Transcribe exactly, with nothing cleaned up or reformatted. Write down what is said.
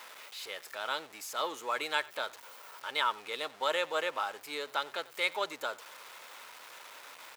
शेतकारांक दिसा उजवाडी नाडटात आनी आमगेले बरे बरे भारतीय तांकां तेंको दितात.